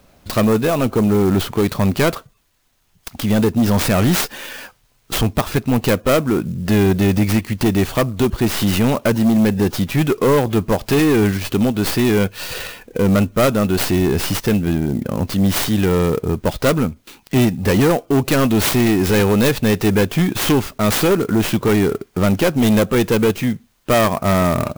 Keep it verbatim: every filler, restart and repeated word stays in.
Ultramodernes, comme le, le Sukhoi trente-quatre, qui vient d'être mis en service, sont parfaitement capables de, de, d'exécuter des frappes de précision à dix mille mètres d'altitude, hors de portée justement de ces euh, manpad, hein, de ces systèmes antimissiles euh, portables. Et d'ailleurs, aucun de ces aéronefs n'a été battu, sauf un seul, le Sukhoi vingt-quatre, mais il n'a pas été abattu par un,